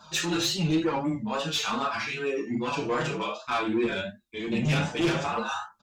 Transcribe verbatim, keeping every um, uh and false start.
球的吸引力要比羽毛球强呢，还是因为羽毛球玩久了它有点有点厌有点烦了？